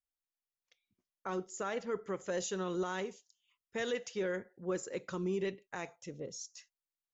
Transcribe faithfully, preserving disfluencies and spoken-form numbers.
Outside her professional life, Pelletier was a committed activist.